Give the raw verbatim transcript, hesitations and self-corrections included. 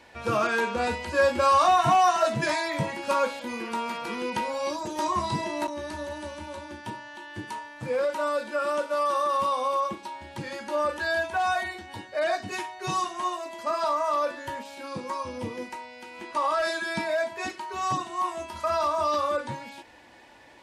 Daimette nadi kaşıkımı Tena jana জীবনে নাই একটু খালি সুখ হায় রে একটু খালি